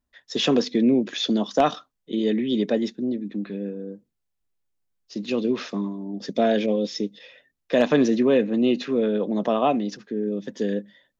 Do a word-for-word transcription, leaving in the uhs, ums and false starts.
C'est chiant parce que nous, en plus, on est en retard et lui, il est pas disponible. Donc, euh, c'est dur de ouf. Hein. On sait pas, genre, c'est qu'à la fin, il nous a dit, ouais, venez et tout, euh, on en parlera. Mais sauf que, en fait, euh,